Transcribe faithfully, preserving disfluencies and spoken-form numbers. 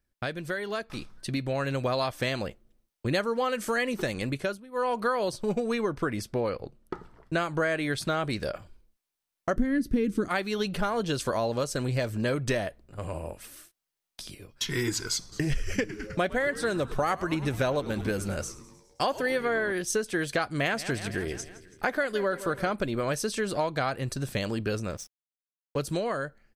I've been very lucky to be born in a well-off family. We never wanted for anything, and because we were all girls, we were pretty spoiled. Not bratty or snobby, though. Our parents paid for Ivy League colleges for all of us, and we have no debt. Oh, f*** you. Jesus. My parents are in the property development business. All three of our sisters got master's degrees. I currently work for a company, but my sisters all got into the family business. What's more,